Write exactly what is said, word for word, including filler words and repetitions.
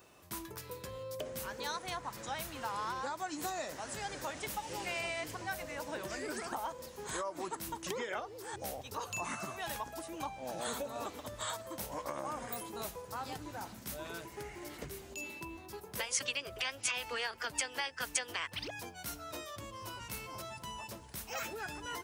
안녕하세요, 박주아입니다. 야, 빨리 인사해. 만수현이 벌집 방송에 참여하게 되어서 영광입니다. 야, 뭐 기계야? 어. 이거 수면에 맞고 싶나? 어. 아, 반갑습니다. 반갑습니다. 네. 만숙이는 면 잘 보여. 걱정 마, 걱정 마.